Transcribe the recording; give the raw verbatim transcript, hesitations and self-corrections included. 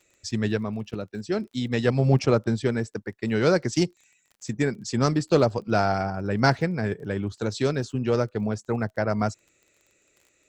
sí me llama mucho la atención. Y me llamó mucho la atención este pequeño Yoda, que sí, si, tienen, si no han visto la, la, la imagen, la ilustración, es un Yoda que muestra una cara más